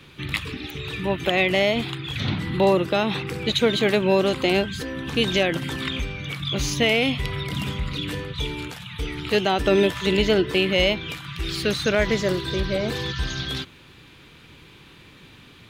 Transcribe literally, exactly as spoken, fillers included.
वो पेड़ है बोर का, जो छोटे छोटे बोर होते हैं उसकी जड़, उससे जो दांतों में खुजली चलती है, सुसुराहट चलती है,